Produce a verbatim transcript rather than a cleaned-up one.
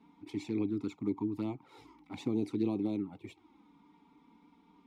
Přišel, hodil tašku do kouta a šel něco dělat ven, ať už